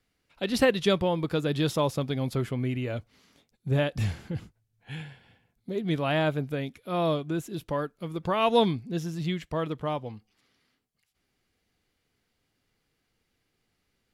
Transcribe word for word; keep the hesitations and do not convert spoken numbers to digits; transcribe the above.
I just had to jump on because I just saw something on social media that made me laugh and think, oh, this is part of the problem. This is a huge part of the problem.